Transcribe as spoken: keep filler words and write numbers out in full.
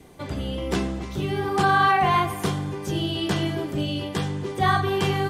Q R S T U V W